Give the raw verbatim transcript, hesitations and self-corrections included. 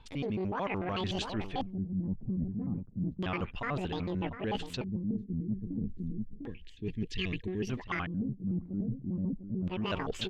steaming water rises through now depositing in the rifts of with metallic ores of iron and metals.